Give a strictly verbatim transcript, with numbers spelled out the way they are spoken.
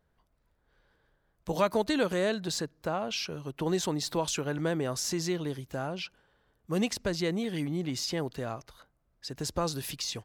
Pour raconter le réel de cette tâche, retourner son histoire sur elle-même et en saisir l'héritage, Monique Spaziani réunit les siens au théâtre, cet espace de fiction.